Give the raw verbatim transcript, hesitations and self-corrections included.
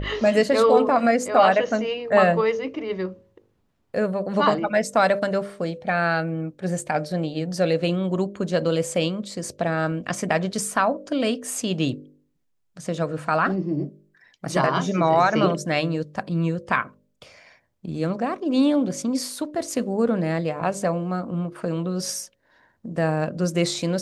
Mas deixa eu te contar Eu, uma eu acho história. Quando... assim uma é, coisa incrível. eu vou, vou contar uma Fale. história quando eu fui para os Estados Unidos. Eu levei um grupo de adolescentes para a cidade de Salt Lake City. Você já ouviu falar? Uhum. Uma cidade Já, de sim, Mormons, sim. né, em Utah, em Utah. E é um lugar lindo, assim, e super seguro, né? Aliás, é uma, um, foi um dos, da- dos destinos